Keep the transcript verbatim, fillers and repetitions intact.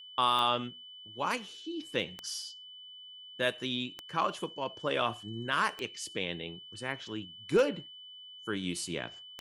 um, why he thinks that the college football playoff not expanding was actually good for U C F.